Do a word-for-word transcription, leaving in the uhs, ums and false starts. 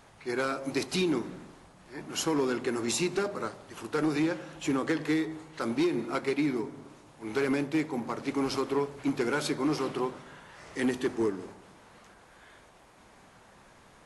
que era un destino, ¿eh? no solo del que nos visita para disfrutar unos días, sino aquel que también ha querido voluntariamente compartir con nosotros, integrarse con nosotros en este pueblo.